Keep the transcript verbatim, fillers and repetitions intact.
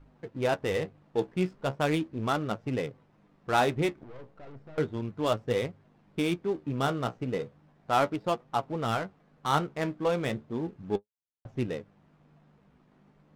ইয়াতে অফিচ কাছাৰী ইমান নাছিলে প্ৰাইভেট ৱৰ্ক কালচাৰ যোনটো আছে সেইটো ইমান নাছিলে তাৰ পিছত আপোনাৰ আনএমপ্লয়মেন্টটো বহুত আছিলে